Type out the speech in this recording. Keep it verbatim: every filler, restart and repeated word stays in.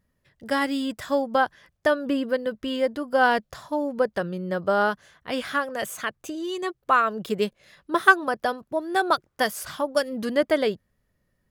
ꯒꯥꯔꯤ ꯊꯧꯕ ꯇꯝꯕꯤꯕ ꯅꯨꯄꯤ ꯑꯗꯨꯒ ꯊꯧꯕ ꯇꯝꯃꯤꯟꯅꯕ ꯑꯩꯍꯥꯛꯅ ꯁꯥꯊꯤꯅ ꯄꯥꯝꯈꯤꯗꯦ꯫ ꯃꯍꯥꯛ ꯃꯇꯝ ꯄꯨꯝꯅꯃꯛꯇ ꯁꯥꯎꯒꯟꯗꯨꯅꯇ ꯂꯩ꯫